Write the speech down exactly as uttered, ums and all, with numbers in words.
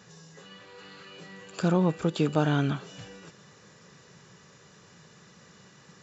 корова против барана